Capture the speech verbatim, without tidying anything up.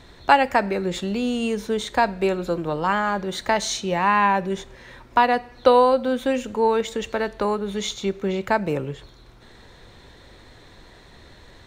para cabelos lisos, cabelos ondulados, cacheados, para todos os gostos, para todos os tipos de cabelos.